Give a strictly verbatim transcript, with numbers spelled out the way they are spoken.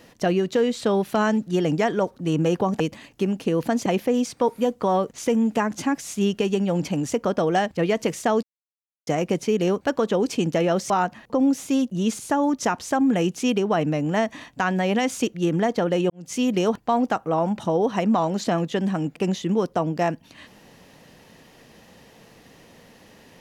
就要追溯翻二零一六年美國劍橋分析喺 Facebook 一個性格測試嘅應用程式嗰度咧，就一直收者嘅資料。不過早前就有話公司以收集心理資料為名咧，但係咧涉嫌咧就利用資料幫特朗普喺網上進行競選活動嘅。